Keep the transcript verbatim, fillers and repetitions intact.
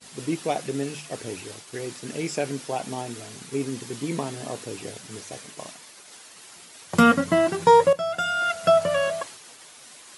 The B-flat diminished arpeggio creates an A seven flat nine rung, leading to the D minor arpeggio in the second bar.